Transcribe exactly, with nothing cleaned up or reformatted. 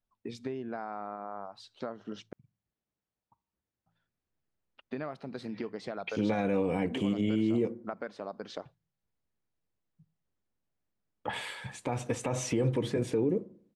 es de las... Claro, los- tiene bastante sentido que sea la persa. Claro, Digo la persa, aquí la persa, la persa. ¿estás, estás cien por ciento seguro?